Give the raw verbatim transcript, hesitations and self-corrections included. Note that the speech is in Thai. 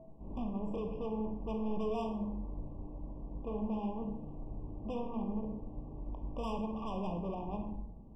อ่านหนังสือพิมพ์เป็นเรื่องดูหนังดูหนังกลายเป็นข่าวใหญ่ไปแล้ว